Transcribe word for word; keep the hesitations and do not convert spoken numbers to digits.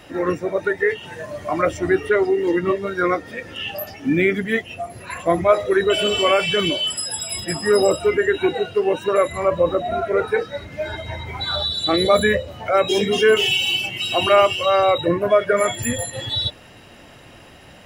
পৌরসভা থেকে আমরা শুভেচ্ছা এবং অভিনন্দন জানাচ্ছি। নির্ভীক সংবাদ পরিবেশন করার জন্য তৃতীয় বর্ষ থেকে চতুর্থ বর্ষরে আপনারা পদার্পণ করেছেন। সাংবাদিক বন্ধুদের আমরা ধন্যবাদ জানাচ্ছি।